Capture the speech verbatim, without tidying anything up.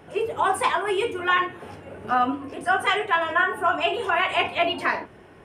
It also allows you to learn. Um, it's also allows you to learn from anywhere at any time.